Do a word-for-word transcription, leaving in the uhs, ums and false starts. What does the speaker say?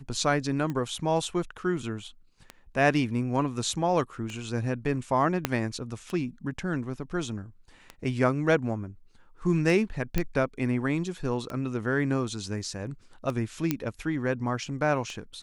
besides a number of small swift cruisers. That evening, one of the smaller cruisers that had been far in advance of the fleet returned with a prisoner, a young red woman, whom they had picked up in a range of hills under the very noses, they said, of a fleet of three red Martian battleships.